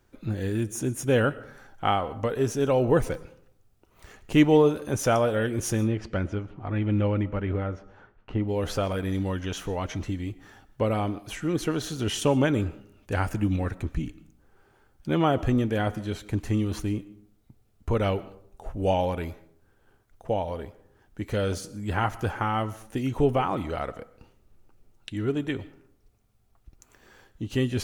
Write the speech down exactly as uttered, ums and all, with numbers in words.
It's it's there, uh, but is it all worth it? Cable and satellite are insanely expensive. I don't even know anybody who has cable or satellite anymore just for watching T V. But um, streaming services, there's so many, they have to do more to compete. And in my opinion, they have to just continuously put out quality, quality, because you have to have the equal value out of it. You really do. You can't just